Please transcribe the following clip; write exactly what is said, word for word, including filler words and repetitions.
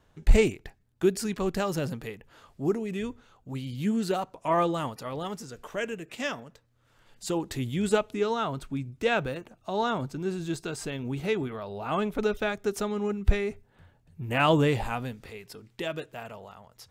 paid. Good Sleep Hotels hasn't paid. What do we do? We use up our allowance. Our allowance is a credit account. So to use up the allowance, we debit allowance. And this is just us saying, we hey, we were allowing for the fact that someone wouldn't pay. Now they haven't paid. So debit that allowance.